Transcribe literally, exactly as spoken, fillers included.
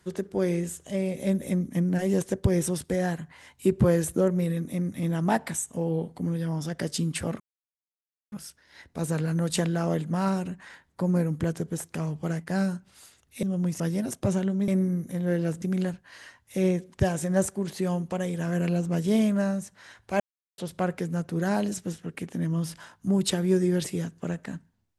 Tú te puedes, eh, en, en, en una de ellas te puedes hospedar y puedes dormir en, en, en hamacas o como lo llamamos acá, chinchorro, pasar la noche al lado del mar, comer un plato de pescado por acá. En los muy ballenas pasa lo mismo en, en lo de las similar. Eh, te hacen la excursión para ir a ver a las ballenas, para otros parques naturales, pues porque tenemos mucha biodiversidad por acá.